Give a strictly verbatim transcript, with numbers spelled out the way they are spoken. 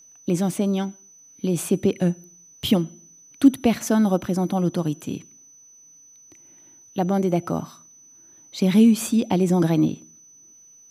les enseignants, les C P E, pions, toute personne représentant l'autorité. La bande est d'accord. J'ai réussi à les engrainer.